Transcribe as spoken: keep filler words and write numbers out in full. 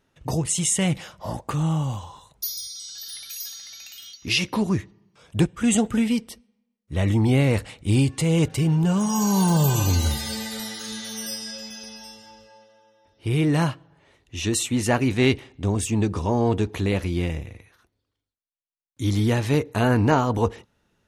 grossissait encore. J'ai couru, de plus en plus vite. La lumière était énorme. Et là, je suis arrivé dans une grande clairière. Il y avait un arbre